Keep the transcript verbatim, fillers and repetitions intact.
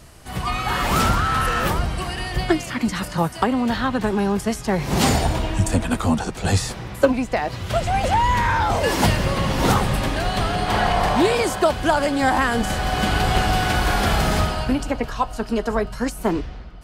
I'm starting to have thoughts I don't want to have about my own sister. I'm thinking of going to the police. Somebody's dead. What do we do? You've got blood in your hands. We need to get the cops looking at the right person.